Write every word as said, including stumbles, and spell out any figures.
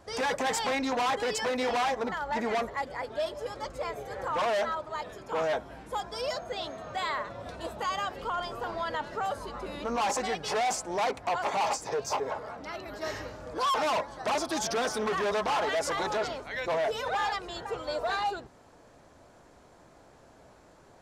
Can I, can I explain to you why? Can I explain to you why? Let me no, give you one. I, I gave you the chance to talk. Go ahead. And I would like to talk. Go ahead. So do you think that instead of calling someone a prostitute... No, no, I said you're dressed like a okay. prostitute. Now you're judging. No, no. Prostitutes dress and reveal their body. That's a good judgment. Go ahead. He wanted me to listen to...